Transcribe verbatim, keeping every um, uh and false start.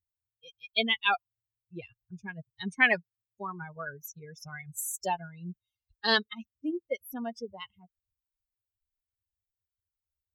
and I, I, yeah, I'm trying to, I'm trying to form my words here. Sorry, I'm stuttering. Um, I think that so much of that has,